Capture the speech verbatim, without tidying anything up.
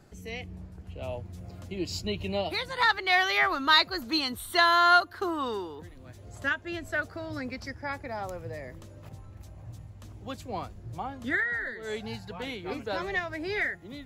Sit. So he was sneaking up. Here's what happened earlier when Mike was being so cool. Anyway. Stop being so cool and get your crocodile over there. Which one? Mine? Yours. Where he needs to be. He's coming over here. You need